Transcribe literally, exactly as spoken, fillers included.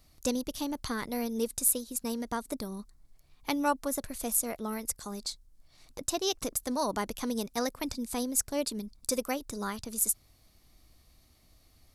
Demi became a partner and lived to see his name above the door, and Rob was a professor at Lawrence College. But Teddy eclipsed them all by becoming an eloquent and famous clergyman, to the great delight of his